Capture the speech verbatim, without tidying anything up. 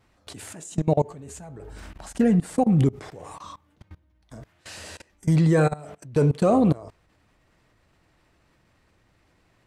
qui est facilement reconnaissable, parce qu'il a une forme de poire. Il y a Dumtorn,